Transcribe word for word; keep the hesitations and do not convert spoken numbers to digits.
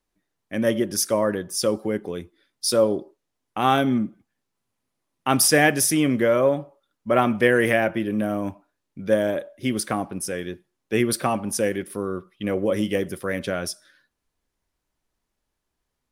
and they get discarded so quickly. So I'm I'm sad to see him go, but I'm very happy to know that he was compensated, that he was compensated for, you know, what he gave the franchise.